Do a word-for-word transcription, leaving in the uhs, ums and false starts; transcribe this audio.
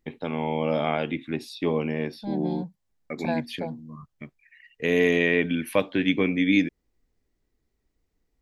mettano la riflessione sulla Mhm. condizione Certo. umana. E il fatto di condividere